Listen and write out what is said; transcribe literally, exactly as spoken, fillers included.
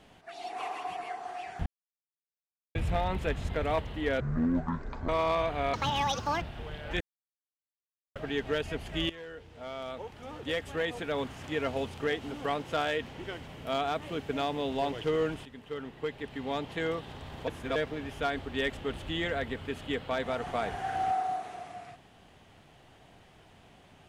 This is Hans, I just got off the uh, uh, uh, this pretty aggressive skier. Uh, the X-Racer, that one's a skier that holds great in the front side. Uh, absolutely phenomenal long turns. You can turn them quick if you want to. It's definitely designed for the expert skier. I give this ski a five out of five.